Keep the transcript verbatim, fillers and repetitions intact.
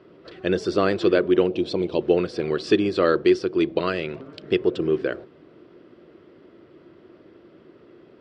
And it's designed so that we don't do something called bonusing, where cities are basically buying people to move there.